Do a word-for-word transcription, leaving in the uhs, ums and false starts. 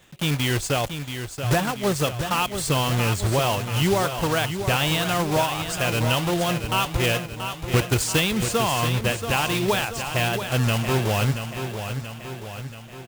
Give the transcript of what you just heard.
thinking to yourself, that was a pop song as well. You are correct. Diana Ross had a number one pop hit with the same song that Dottie West had a number one.